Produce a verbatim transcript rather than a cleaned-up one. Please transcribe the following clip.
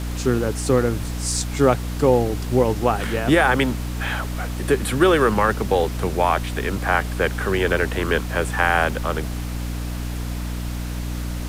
sort of that sort of struck gold worldwide. Yeah. Yeah, I mean, it's really remarkable to watch the impact that Korean entertainment has had on a